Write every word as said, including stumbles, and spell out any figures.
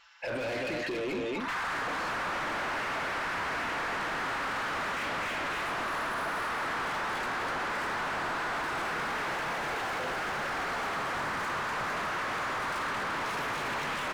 Have a hectic day?